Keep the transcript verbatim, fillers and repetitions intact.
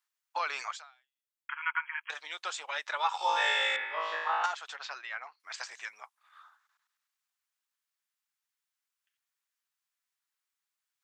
Jolín, o sea, una canción de tres minutos, igual hay trabajo de dos semanas, ocho horas al día, ¿no? Me estás diciendo.